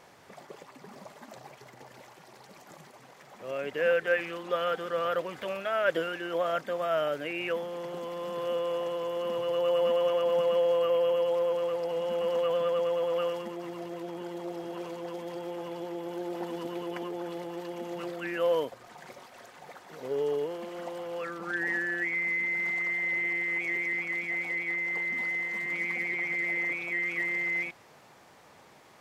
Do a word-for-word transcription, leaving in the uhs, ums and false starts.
Rồi thế đây là tôi ra rồi tung na từ lưu hoa tôi vào này yo.